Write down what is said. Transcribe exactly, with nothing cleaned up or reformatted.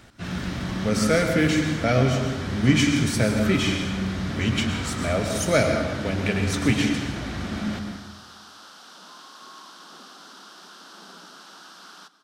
When sailfish belch wish to sell fish, which smells swell when getting squished.